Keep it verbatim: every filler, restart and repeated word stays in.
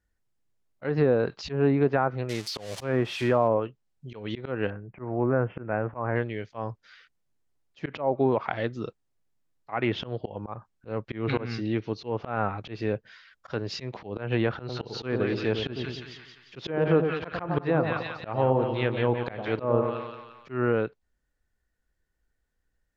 而且其实一个家庭里总会需要有一个人，就是无论是男方还是女方，去照顾孩子，打理生活嘛。呃，比如说洗嗯衣服、做饭啊这些很辛苦，但是也很琐碎的一些事情。就虽然说他看不见嘛，然后你也没有感觉到，就是